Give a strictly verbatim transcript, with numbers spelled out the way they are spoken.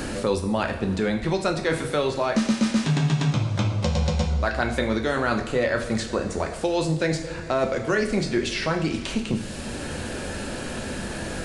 fills they might have been doing. People tend to go for fills like that kind of thing where they're going around the kit, everything's split into like fours and things. Uh, but a great thing to do is try and get you kicking.